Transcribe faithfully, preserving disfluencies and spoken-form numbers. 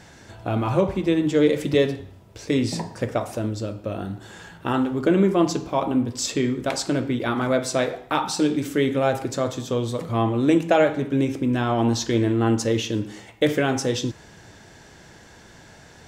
Um, I hope you did enjoy it. If you did, please click that thumbs up button. And we're going to move on to part number two. That's going to be at my website, absolutely free, Goliath Guitar Tutorials dot com. A link directly beneath me now on the screen in an annotation, if you're an annotation.